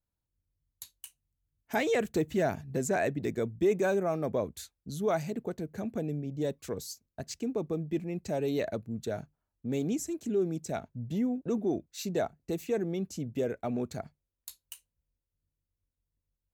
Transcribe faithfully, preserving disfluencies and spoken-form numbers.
Hanyar tafiya da za a bi daga Berger Roundabout zuwa hedkwatar kamfanin Media Trust a cikin babban birnin tarayya Abuja, mai nisan kilomita biyu da ɗigo shida tafiyar minti biyar a mota.